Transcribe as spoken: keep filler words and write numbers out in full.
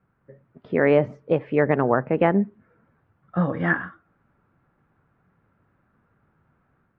curious if you're going to work again. Oh, yeah.